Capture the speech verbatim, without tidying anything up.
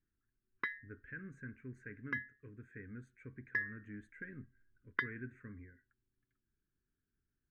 The Penn Central segment of the famous Tropicana juice train operated from here.